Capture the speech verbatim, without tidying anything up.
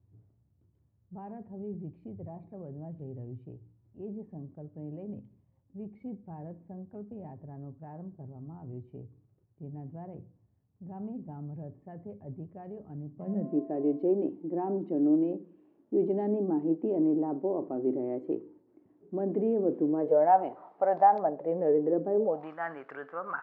ભારત હવે વિકસિત રાષ્ટ્ર બનવા જઈ રહ્યું છે. એ જ સંકલ્પને લઈને વિકસિત ભારત સંકલ્પ યાત્રાનો પ્રારંભ કરવામાં આવ્યો છે. જેના દ્વારા ગામે ગામ રથ સાથે અધિકારીઓ અને પદાધિકારીઓ જઈને ગ્રામજનોને યોજનાની માહિતી અને લાભો અપાવી રહ્યા છે. મંત્રીએ વધુમાં જણાવ્યું, પ્રધાનમંત્રી નરેન્દ્રભાઈ મોદીના નેતૃત્વમાં